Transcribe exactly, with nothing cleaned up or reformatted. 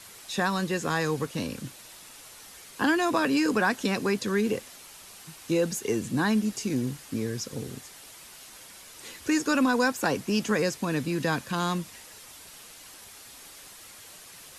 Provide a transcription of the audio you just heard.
Challenges I Overcame. I don't know about you, but I can't wait to read it. Gibbs is ninety-two years old. Please go to my website, the dreas point of view dot com.